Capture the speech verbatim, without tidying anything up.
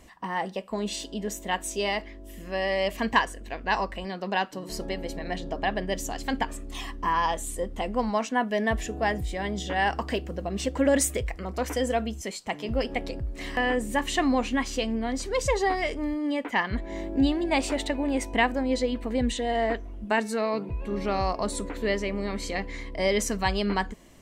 jakąś ilustrację w fantasy, prawda? Okej, okay, no dobra, to sobie weźmiemy, że dobra, będę rysować fantasy. A z tego można by na przykład wziąć, że okej, okay, podoba mi się kolorystyka, no to chcę zrobić coś takiego i takiego. Zawsze można sięgnąć, myślę, że nie ten, nie minę się szczególnie z prawdą, jeżeli powiem, że bardzo dużo osób, które zajmują się rysowaniem, ma